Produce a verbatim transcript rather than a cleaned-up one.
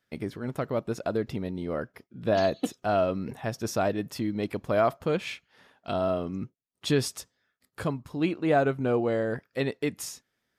because we're going to talk about this other team in New York that um, has decided to make a playoff push, um, just completely out of nowhere. And it's